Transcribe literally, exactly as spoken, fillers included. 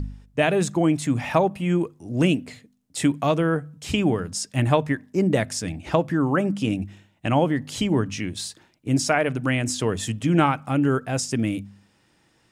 That is going to help you link to other keywords and help your indexing, help your ranking, and all of your keyword juice inside of the brand story. So do not underestimate